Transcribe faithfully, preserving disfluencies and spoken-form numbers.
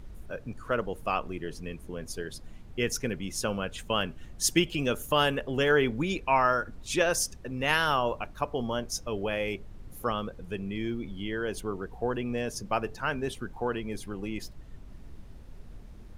uh, incredible thought leaders and influencers. It's going to be so much fun. Speaking of fun, Larry, we are just now a couple months away from the new year as we're recording this. And by the time this recording is released,